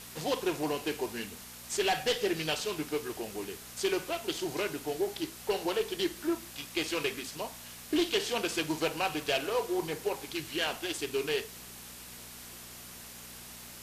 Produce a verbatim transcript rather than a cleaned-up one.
votre volonté commune. C'est la détermination du peuple congolais. C'est le peuple souverain du Congo qui, congolais qui dit plus question de glissement, plus question de ce gouvernement de dialogue où n'importe qui vient et se donner